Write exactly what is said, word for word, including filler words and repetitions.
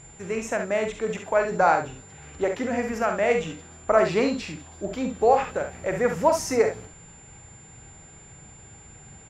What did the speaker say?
residência médica de qualidade. E aqui no Revisamed, pra gente, o que importa é ver você